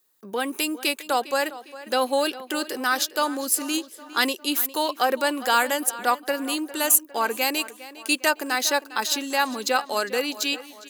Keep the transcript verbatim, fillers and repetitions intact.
bunting cake topper, the whole truth नाश्तो muesli आनी IFFCO urban gardens डॉ नीम plus organic कीटकनाशक आशिल्ल्या म्हज्या ऑर्डरीची